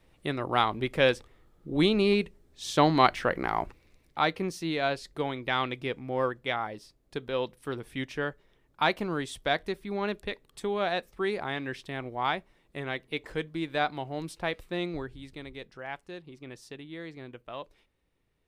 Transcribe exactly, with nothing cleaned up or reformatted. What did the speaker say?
in the round because we need so much right now. I can see us going down to get more guys to build for the future. I can respect if you want to pick Tua at three. I understand why. And I, it could be that Mahomes type thing where he's going to get drafted. He's going to sit a year. He's going to develop.